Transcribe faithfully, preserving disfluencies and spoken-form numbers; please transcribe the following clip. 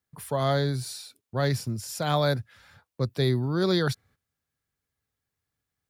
fries, rice, and salad, but they really are